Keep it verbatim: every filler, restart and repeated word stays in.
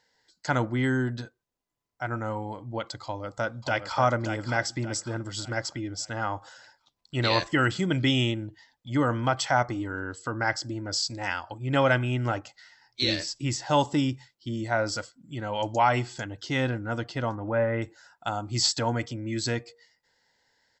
kind of weird, I don't know what to call it, that dichotomy that of Max Bemis then versus Max Bemis now. You know, yeah. if you're a human being, you are much happier for Max Bemis now. You know what I mean? Like, yeah. he's he's healthy. He has a you know a wife and a kid and another kid on the way. Um, he's still making music.